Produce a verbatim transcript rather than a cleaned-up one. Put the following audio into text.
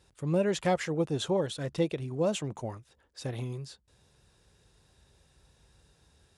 "From letters captured with his horse, I take it he was from Corinth," said Haines.